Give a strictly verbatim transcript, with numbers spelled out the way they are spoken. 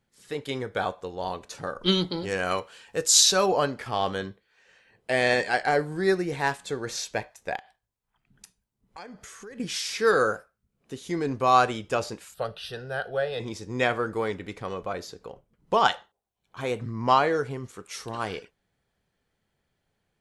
thinking about the long term. Mm-hmm. You know, it's so uncommon, and I, I really have to respect that. I'm pretty sure the human body doesn't function that way, and he's never going to become a bicycle. But I admire him for trying.